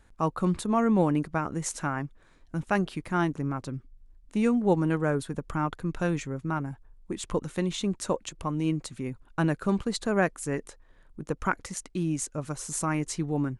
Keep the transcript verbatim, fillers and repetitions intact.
I'll come tomorrow morning about this time, and thank you kindly, madam." The young woman arose with a proud composure of manner, which put the finishing touch upon the interview, and accomplished her exit with the practised ease of a society woman.